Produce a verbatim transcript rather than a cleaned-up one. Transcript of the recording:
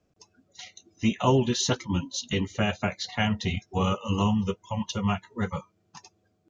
The oldest settlements in Fairfax County were along the Potomac River.